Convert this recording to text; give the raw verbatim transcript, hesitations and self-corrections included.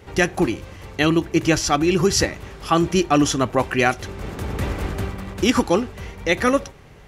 ত্যাগ কৰি এওঁলোক এতিয়া সামিল হৈছে শান্তি আলোচনা প্ৰক্ৰিয়াত। এইসকল একালত